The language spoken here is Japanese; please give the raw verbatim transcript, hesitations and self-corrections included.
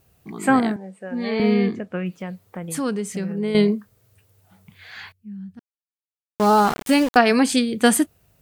もんね。そうなんですよね。うん、ちょっと浮いちゃったり、ね。そうですよね。いやは前回もし出せ